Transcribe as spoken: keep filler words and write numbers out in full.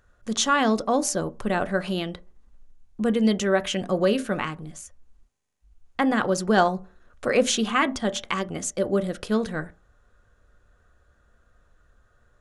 The child also put out her hand, but in the direction away from Agnes. And that was well, for if she had touched Agnes, it would have killed her.